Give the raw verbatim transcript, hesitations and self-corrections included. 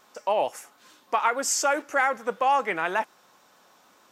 off. But I was so proud of the bargain, I left